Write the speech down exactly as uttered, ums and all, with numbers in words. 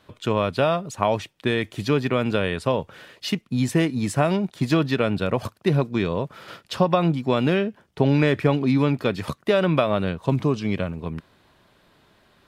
저하자, 사오십 대 기저질환자에서 십이 세 이상 기저질환자로 확대하고요. 처방기관을 동네 병의원까지 확대하는 방안을 검토 중이라는 겁니다.